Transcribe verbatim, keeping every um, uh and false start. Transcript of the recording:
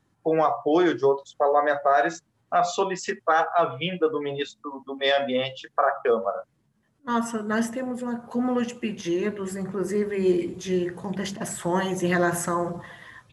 com o apoio de outros parlamentares, a solicitar a vinda do ministro do Meio Ambiente para a Câmara. Nossa, nós temos um acúmulo de pedidos, inclusive de contestações em relação